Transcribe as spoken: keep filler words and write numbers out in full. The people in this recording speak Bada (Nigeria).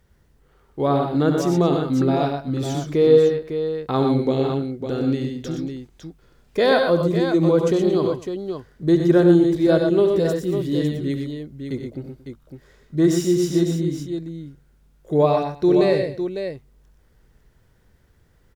Wa natima mla misuke aungban dani tout. Ke odili de mochonyo bejirani triathlon testi vie beku besieli kwa tole